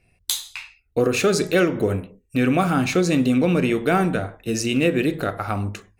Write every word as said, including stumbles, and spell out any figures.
Orushozi Elgon ni rumwe aha nshozi ndaingwa omuri Uganda eziine ebirika aha mutwe.